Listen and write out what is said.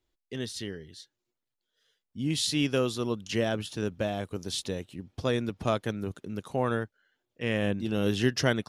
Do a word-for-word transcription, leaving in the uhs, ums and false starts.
in a series, you see those little jabs to the back with the stick. You're playing the puck in the in the corner, and you know as you're trying to